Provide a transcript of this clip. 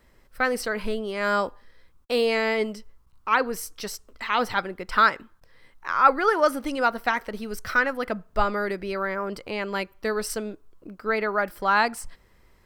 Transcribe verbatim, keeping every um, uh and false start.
Finally started hanging out, and I was just, I was having a good time. I really wasn't thinking about the fact that he was kind of like a bummer to be around, and like there were some greater red flags.